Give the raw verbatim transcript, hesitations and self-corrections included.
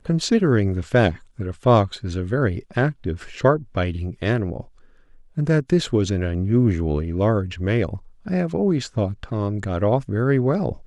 Considering the fact that a fox is a very active, sharp-biting animal, and that this was an unusually large male, I have always thought Tom got off very well.